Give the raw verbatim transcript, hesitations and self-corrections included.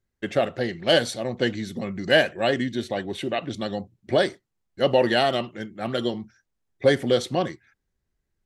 they try to pay him less. I don't think he's going to do that, right? He's just like, well, shoot, I'm just not going to play. Y'all bought a guy, and I'm, and I'm not going to play for less money.